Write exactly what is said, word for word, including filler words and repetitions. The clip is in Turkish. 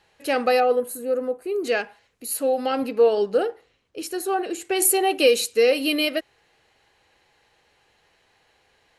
Bayağı olumsuz yorum okuyunca bir soğumam gibi oldu. İşte sonra üç beş sene geçti. Yeni eve